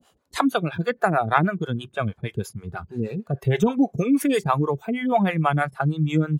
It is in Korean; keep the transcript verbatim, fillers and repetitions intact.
참석을 하겠다라는 그런 입장을 밝혔습니다. 네. 그러니까 대정부 공세장으로 활용할 만한 상임위원